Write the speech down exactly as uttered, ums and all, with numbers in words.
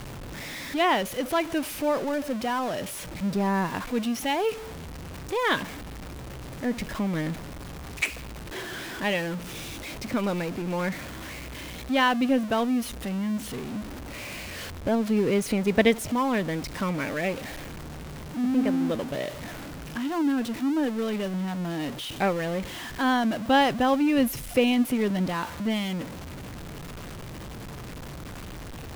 Yes, it's like the Fort Worth of Dallas. Yeah. Would you say? Yeah. Or Tacoma. I don't know. Tacoma might be more. Yeah, because Bellevue's fancy. Bellevue is fancy, but it's smaller than Tacoma, right? Mm. I think a little bit. I don't know. Tacoma really doesn't have much. Oh, really? Um, but Bellevue is fancier than da- than